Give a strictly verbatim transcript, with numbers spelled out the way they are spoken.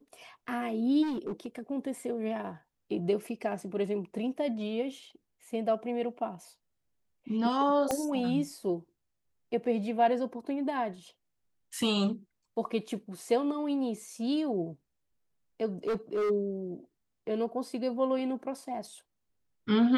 Aí, o que que aconteceu já? E de eu ficar, assim, por exemplo, trinta dias sem dar o primeiro passo. E aí, com Nossa, isso, eu perdi várias oportunidades. sim, Porque, tipo, se eu não inicio, eu, eu, eu, eu não consigo evoluir no processo.